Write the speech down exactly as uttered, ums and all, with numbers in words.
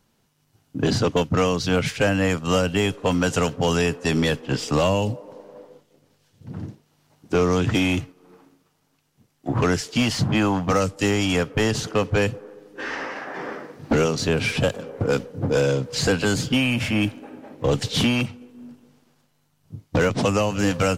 Wysokopreoswieszczony Władyko metropolity Mieczysław, дорогі у Христі співбрати, єпископи, всечесніші отці, преподобний брат